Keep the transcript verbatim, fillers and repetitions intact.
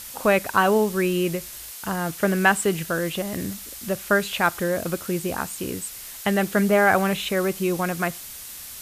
quick, I will read uh, from the Message version, the first chapter of Ecclesiastes. And then from there, I want to share with you one of my